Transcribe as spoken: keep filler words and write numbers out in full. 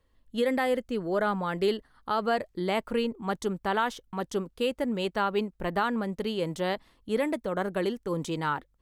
இரண்டாயிரத்து ஓராம் ஆண்டில், அவர் லேக்ரீன் மற்றும் தலாஷ் மற்றும் கேதன் மேத்தாவின் பிரதான் மந்திரி என்ற இரண்டு தொடர்களில் தோன்றினார்.